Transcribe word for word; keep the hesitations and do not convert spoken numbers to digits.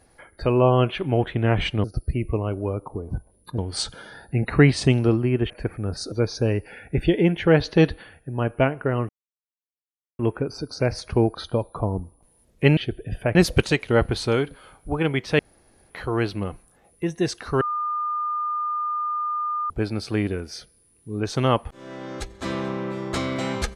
to large multinationals, the people I work with. Increasing the leadershipness, as I say. If you're interested in my background, look at success talks dot com. In this particular episode, we're going to be taking charisma. Is this charisma? Business leaders, listen up.